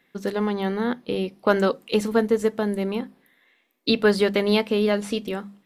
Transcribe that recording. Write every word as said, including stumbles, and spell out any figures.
dos de la mañana, eh, cuando eso fue antes de pandemia, y pues yo tenía que ir al sitio.